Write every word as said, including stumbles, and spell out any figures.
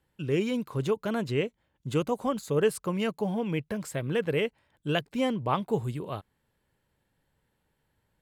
ᱞᱟᱹᱭ ᱤᱧ ᱠᱷᱚᱡᱚᱜ ᱠᱟᱱᱟ ᱡᱮ ᱡᱚᱛᱚᱠᱷᱚᱱ ᱥᱚᱨᱮᱥ ᱠᱟᱹᱢᱤᱭᱟᱹ ᱠᱚᱦᱚᱸ ᱢᱤᱫᱴᱟᱝ ᱥᱮᱢᱞᱮᱫ ᱨᱮ ᱞᱟᱹᱠᱛᱤᱭᱟᱱ ᱵᱟᱝ ᱠᱚ ᱦᱩᱭᱩᱜᱼᱟ ᱾